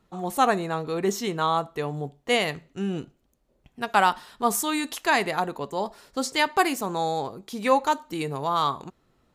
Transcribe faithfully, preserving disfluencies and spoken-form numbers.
もうさらになんか嬉しいなって思って、うん。だから、まあそういう機会であること、そしてやっぱりその起業家っていうのは、